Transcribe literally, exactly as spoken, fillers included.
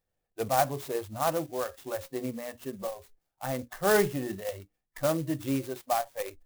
The Bible says, not of works, lest any man should boast. I encourage you today, come to Jesus by faith.